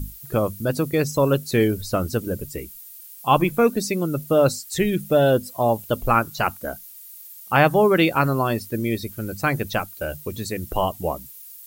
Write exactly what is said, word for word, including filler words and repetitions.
of Metal Gear Solid two Sons of Liberty. I'll be focusing on the first two-thirds of the Plant chapter. I have already analysed the music from the Tanker chapter, which is in part one.